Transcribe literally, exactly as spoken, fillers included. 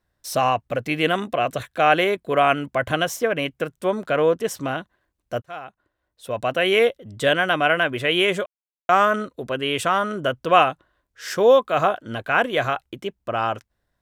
सा प्रतिदिनं प्रातःकाले कुरान् पठनस्य नेतृत्वं करोति स्म तथा स्वपतये जननमरणविषयेषु अमूल्यान् उपदेशान् दत्त्वा शोकः न कार्यः इति प्रार्थयति।